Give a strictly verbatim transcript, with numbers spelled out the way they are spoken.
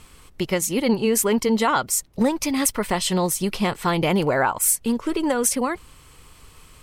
Because you didn't use LinkedIn Jobs. LinkedIn has professionals you can't find anywhere else, including those who aren't